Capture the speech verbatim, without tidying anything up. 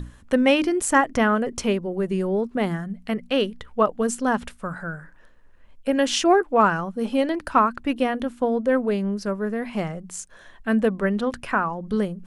The maiden sat down at table with the old man and ate what was left for her. In a short while the hen and cock began to fold their wings over their heads, and the brindled cow blinked